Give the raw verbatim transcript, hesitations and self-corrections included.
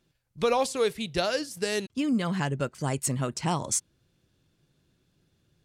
But also, if he does, then... You know how to book flights and hotels.